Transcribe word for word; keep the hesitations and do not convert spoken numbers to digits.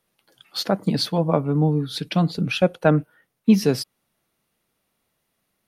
"Ostatnie słowa wymówił syczącym szeptem i zesłał."